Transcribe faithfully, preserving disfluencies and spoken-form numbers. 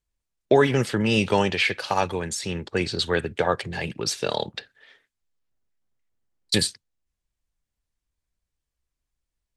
Or even for me, going to Chicago and seeing places where The Dark Knight was filmed. Just